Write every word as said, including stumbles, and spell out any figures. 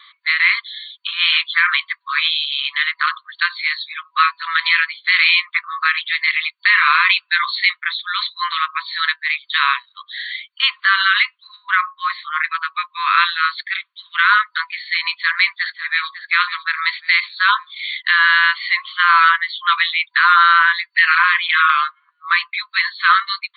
e chiaramente poi nell'età adulta si è sviluppato in maniera differente con vari generi letterari, però sempre sullo sfondo la passione per il giallo, e dalla lettura poi sono arrivata proprio alla scrittura, anche se inizialmente scrivevo più che altro per me stessa, eh, senza nessuna velleità letteraria, mai più pensando di